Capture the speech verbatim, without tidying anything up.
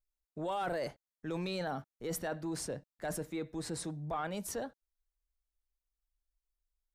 Oare lumina este adusă ca să fie pusă sub baniță?